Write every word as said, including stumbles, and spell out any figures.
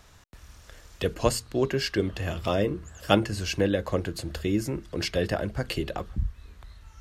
Der Postbote stürmte herein, rannte so schnell er konnte zum Tresen und stellte ein Paket ab.